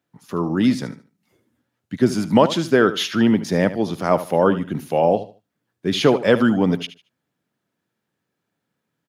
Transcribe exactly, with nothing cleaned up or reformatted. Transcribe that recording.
for a reason. Because as much as they're extreme examples of how far you can fall, they show everyone that